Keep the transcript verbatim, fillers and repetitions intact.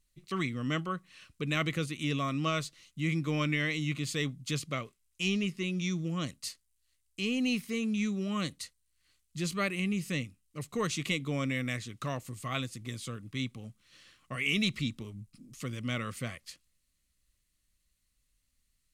three, remember? But now because of Elon Musk, you can go in there and you can say just about anything you want. Anything you want. Just about anything. Of course, you can't go in there and actually call for violence against certain people or any people, for the matter of fact.